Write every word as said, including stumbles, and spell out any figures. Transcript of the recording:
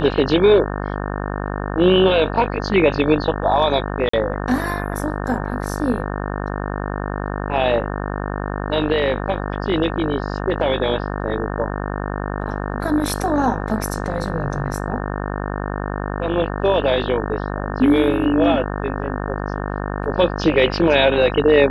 ですね、自分、うん、パクチーが自分ちょっと合わなくて、ああ、そっか、パクチー。はい。なんで、パクチー抜きにして食べてましたね、ずっと。あ、他の人はパクチー大丈夫だったんですか？他の人は大丈夫でした。うー自分ん。は全然パクチー、パクチーがいちまいあるだけで